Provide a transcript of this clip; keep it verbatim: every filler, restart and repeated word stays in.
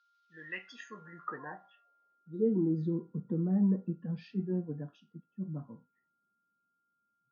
Le Latifoglu Konak, vieille maison ottomane, est un chef-d'œuvre d'architecture baroque.